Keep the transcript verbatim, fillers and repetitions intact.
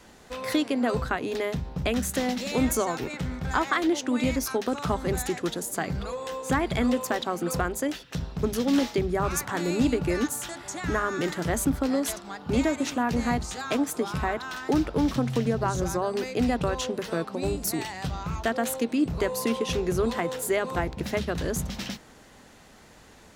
Krieg in der Ukraine, Ängste und Sorgen. Auch eine Studie des Robert-Koch-Institutes zeigt, seit Ende zwanzig zwanzig und somit dem Jahr des Pandemiebeginns nahmen Interessenverlust, Niedergeschlagenheit, Ängstlichkeit und unkontrollierbare Sorgen in der deutschen Bevölkerung zu. Da das Gebiet der psychischen Gesundheit sehr breit gefächert ist,